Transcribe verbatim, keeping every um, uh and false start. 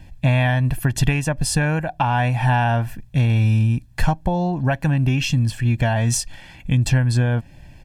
And for today's episode, I have a couple recommendations for you guys in terms of